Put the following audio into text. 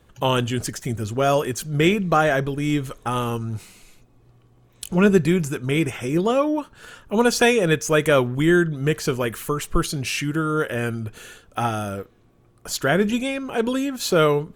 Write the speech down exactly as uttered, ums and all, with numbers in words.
on June sixteenth as well. It's made by, I believe, um, one of the dudes that made Halo, I want to say, and it's like a weird mix of like first-person shooter and uh, strategy game, I believe. So